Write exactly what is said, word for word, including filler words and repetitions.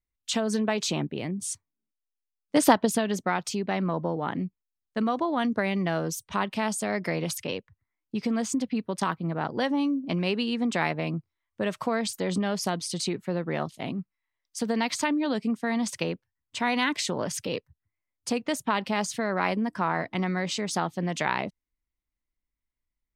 chosen by champions. This episode is brought to you by Mobil one. The Mobil one brand knows podcasts are a great escape. You can listen to people talking about living and maybe even driving, but of course, there's no substitute for the real thing. So the next time you're looking for an escape, try an actual escape. Take this podcast for a ride in the car and immerse yourself in the drive.